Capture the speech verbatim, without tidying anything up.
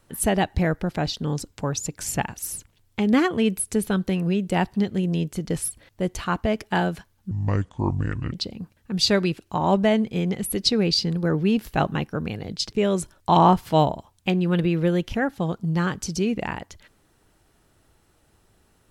set up paraprofessionals for success. And that leads to something we definitely need to discuss, the topic of micromanaging. I'm sure we've all been in a situation where we've felt micromanaged. It feels awful. And you want to be really careful not to do that.